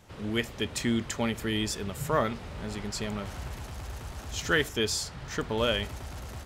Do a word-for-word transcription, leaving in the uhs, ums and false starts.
with the two twenty-threes in the front. As you can see, I'm going to strafe this triple A.